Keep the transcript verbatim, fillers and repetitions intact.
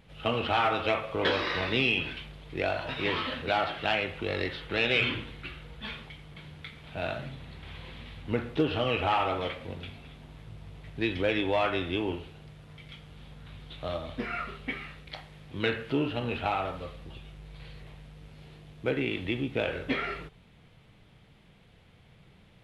Samsara Chakravartmani. Yeah, yes, last night we are explaining uh, Mrityu Samsara Vartmani. This very word is used. Uh, Mrityu Samsara Vartmani. Very difficult.